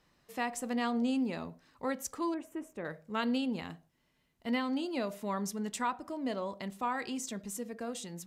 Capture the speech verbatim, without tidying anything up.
effects of an El Niño, or its cooler sister, La Niña. An El Niño forms when the tropical middle and far eastern Pacific Oceans